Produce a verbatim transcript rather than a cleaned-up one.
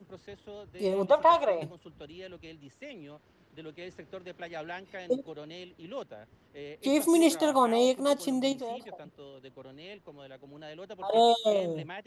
proceso de ¿Usted qué cree? consultoría de lo que es el diseño de lo que es el sector de Playa Blanca en Coronel y Lota. Eh, Chief Minister को नहीं एक ना चिंदे ही तो है। tanto de Coronel como de la comuna de Lota porque es emblemático